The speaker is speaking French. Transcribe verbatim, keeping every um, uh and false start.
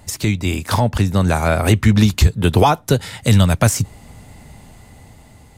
Est-ce qu'il y a eu des grands présidents de la République de droite? Elle n'en a pas cité.